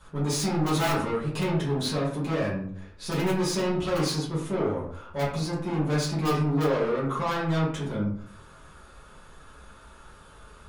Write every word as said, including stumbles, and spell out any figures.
When the scene was over, he came to himself again, sitting in the same place as before, opposite the investigating lawyer, and crying out to them,